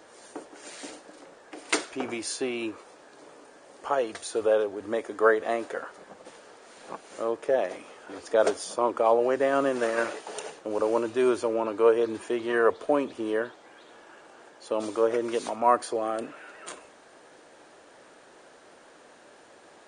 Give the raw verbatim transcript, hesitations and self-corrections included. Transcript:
P V C pipe so that it would make a great anchor. Okay, it's got it sunk all the way down in there. And what I want to do is I want to go ahead and figure a point here. So I'm going to go ahead and get my mark slide.